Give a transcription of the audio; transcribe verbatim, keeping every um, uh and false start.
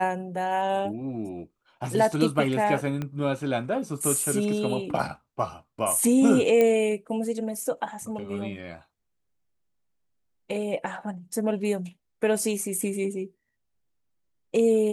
Uh, ¿has la visto los bailes que típica, hacen en Nueva Zelanda? Esos todos chéveres que es como sí, pa, pa, pa. sí, eh, ¿cómo se llama esto? Ah, se No me tengo ni olvidó. idea. Eh, ah, bueno, se me olvidó. Pero sí, sí, sí, sí, sí.